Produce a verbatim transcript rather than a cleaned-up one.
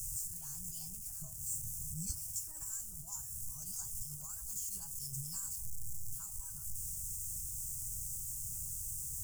screwed on to the end of your hose, you can turn on the water all you like, and the water will shoot up into the nozzle. However,